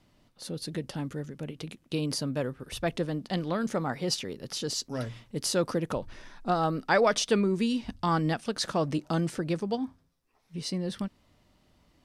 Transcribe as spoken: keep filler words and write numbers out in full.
So it's a good time for everybody to gain some better perspective and, and learn from our history. That's just, right. It's so critical. Um, I watched a movie on Netflix called The Unforgivable. Have you seen this one?